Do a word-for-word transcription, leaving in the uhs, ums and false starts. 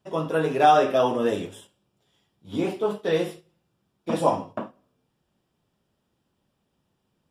encontrar el grado de cada uno de ellos. Y estos tres, ¿qué son?